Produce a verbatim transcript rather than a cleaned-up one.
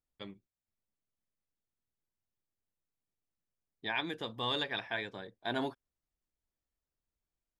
كم؟ يا عم طب بقول لك على حاجه، طيب انا ممكن